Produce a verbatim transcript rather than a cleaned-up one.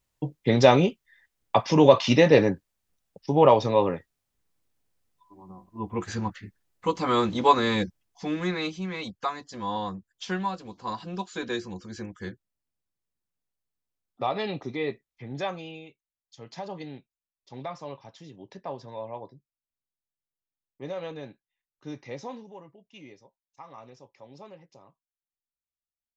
굉장히 앞으로가 기대되는 후보라고 생각을 해. 어, 나 나도 그렇게 생각해. 그렇다면 이번에 국민의힘에 입당했지만 출마하지 못한 한덕수에 대해서는 어떻게 생각해? 나는 그게 굉장히 절차적인 정당성을 갖추지 못했다고 생각을 하거든. 왜냐면은 그 대선 후보를 뽑기 위해서 당 안에서 경선을 했잖아.